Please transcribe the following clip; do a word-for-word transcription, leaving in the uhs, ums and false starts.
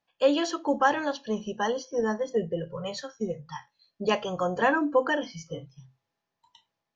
Ellos ocuparon las principales ciudades del Peloponeso occidental, ya que encontraron poca resistencia.